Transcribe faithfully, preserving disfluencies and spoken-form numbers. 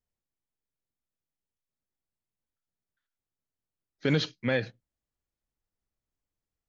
فينش ماشي.